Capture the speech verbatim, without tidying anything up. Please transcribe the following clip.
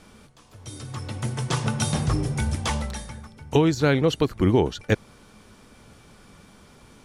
Ο Ισραηλινός Πρωθυπουργός